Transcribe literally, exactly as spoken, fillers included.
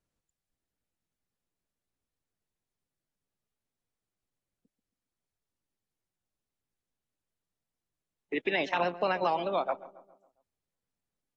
ศิลปินแห่งชาติพวกนักร้องหรือเปล่าครับ